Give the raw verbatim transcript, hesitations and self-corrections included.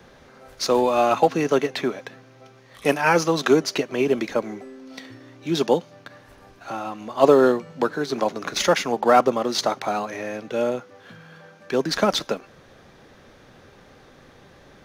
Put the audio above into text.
So uh, hopefully they'll get to it. And as those goods get made and become usable, um, other workers involved in construction will grab them out of the stockpile and uh, build these cots with them.